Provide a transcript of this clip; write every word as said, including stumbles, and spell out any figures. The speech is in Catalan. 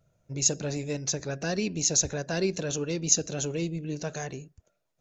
Vicepresident, secretari, vicesecretari, tresorer, vicetresorer i bibliotecari.